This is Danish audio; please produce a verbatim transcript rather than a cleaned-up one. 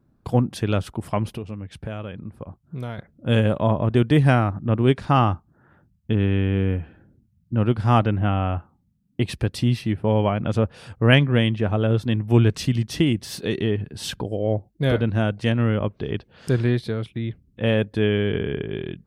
grund til at skulle fremstå som eksperter indenfor. Nej. Øh, og, og det er jo det her, når du ikke har øh, når du ikke har den her ekspertise i forvejen. Altså Rank Ranger har lavet sådan en volatilitets-score øh, ja. på den her January update. Det læste jeg også lige. At øh,